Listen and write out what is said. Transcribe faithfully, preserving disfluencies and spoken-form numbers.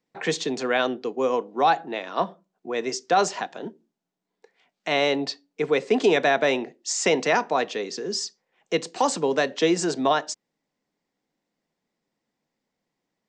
Christians around the world right now where this does happen. And if we're thinking about being sent out by Jesus, it's possible that Jesus might